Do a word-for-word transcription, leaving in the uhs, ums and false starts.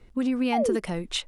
Would you re-enter the coach?